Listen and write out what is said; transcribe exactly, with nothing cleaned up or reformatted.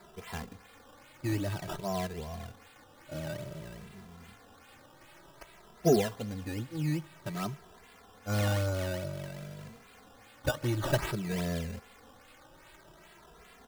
لحاله، في لها إصرار و قوة خلنا نقول. تمام. آه... تعطي الشخص